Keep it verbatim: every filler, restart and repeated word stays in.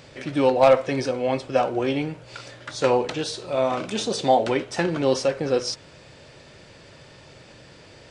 if you do a lot of things at once without waiting. So just, uh, just a small wait, ten milliseconds, that's